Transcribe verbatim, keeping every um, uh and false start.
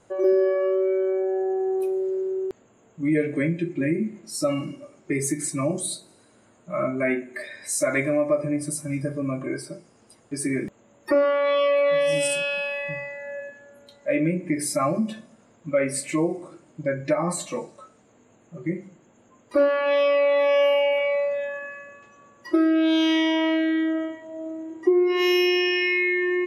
We are going to play some basics notes uh, like sa re ga ma pa dha ni sa sa ni dha pa ma ga re sa. Basically, I make this sound by stroke, the da stroke. Okay.